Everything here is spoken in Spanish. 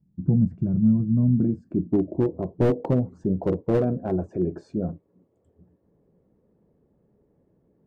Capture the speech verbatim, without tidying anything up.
Puedo mezclar nuevos nombres que poco a poco se incorporan a la selección.